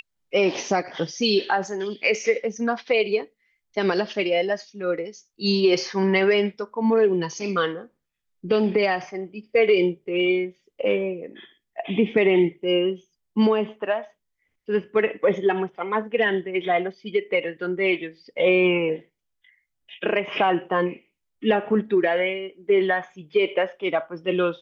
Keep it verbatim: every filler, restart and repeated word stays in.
Exacto, sí, hacen un, es, es una feria, se llama la Feria de las Flores y es un evento como de una semana donde hacen diferentes, eh, diferentes muestras. Entonces, por- pues la muestra más grande es la de los silleteros, donde ellos eh, resaltan la cultura de, de las silletas, que era pues de los